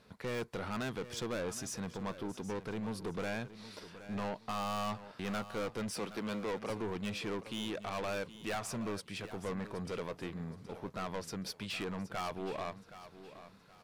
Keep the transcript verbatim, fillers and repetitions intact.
Také trhané vepřové, jestli si nepamatuju, to bylo tedy moc dobré. No a jinak ten sortiment byl opravdu hodně široký, ale já jsem byl spíš jako velmi konzervativní. Ochutnával jsem spíš jenom kávu a